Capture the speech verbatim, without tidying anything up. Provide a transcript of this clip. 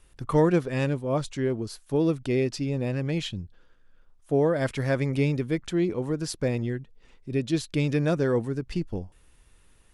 The court of Anne of Austria was full of gaiety and animation, for, after having gained a victory over the Spaniard, it had just gained another over the people.